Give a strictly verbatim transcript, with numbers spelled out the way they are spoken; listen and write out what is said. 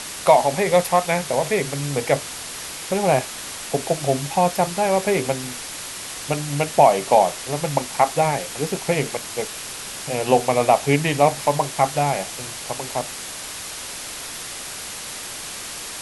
เกาะของพระเอกก็ช็อตนะแต่ว่าพระเอกมันเหมือนกับเขาเรียกว่าอะไรผมผมผมพอจำได้ว่าพระเอกมันมันมันปล่อยก่อนแล้วมันบังคับได้รู้สึกพระเอกมันแบบเออลงมาระดับพื้นดินแล้วเขาบังคับได้อะอืมเขาบังคับ